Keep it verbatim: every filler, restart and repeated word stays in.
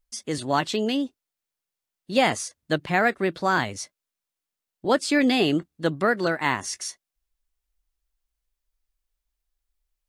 is watching me? Yes, the parrot replies. What's your name? The burglar asks.